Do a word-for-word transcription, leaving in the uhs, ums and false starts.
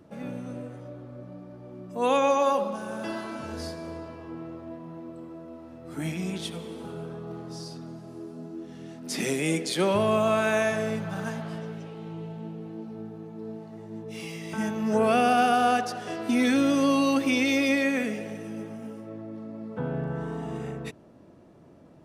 Oh, my soul, rejoice. Take joy, my King, in what you hear.